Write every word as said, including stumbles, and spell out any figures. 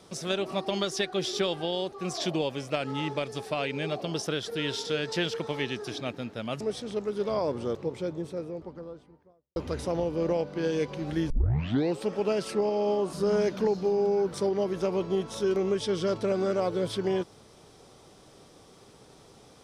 Transferów natomiast jakościowo ten skrzydłowy z Danii bardzo fajny, natomiast reszty jeszcze ciężko powiedzieć coś na ten temat. Myślę, że będzie dobrze. Poprzedni sezon pokazaliśmy klasę, tak samo w Europie, jak i w lidze. Co podeszło z klubu, są nowi zawodnicy. Myślę, że trener Adrian Siemieniec